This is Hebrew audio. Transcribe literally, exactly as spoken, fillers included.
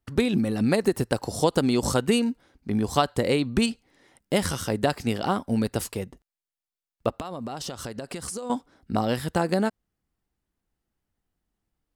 במקביל מלמדת את הכוחות המיוחדים, במיוחד תאי B, איך החיידק נראה ומתפקד. בפעם הבאה שהחיידק יחזור, מערכת ההגנה